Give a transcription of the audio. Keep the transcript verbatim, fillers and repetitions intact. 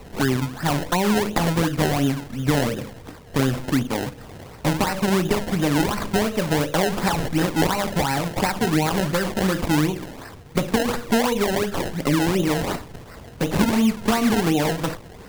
is have only ever done good for his people. In fact, when we get to the last verse of the Old Testament, Malachi, chapter one, verse number two, the first four words in English that come from the Lord,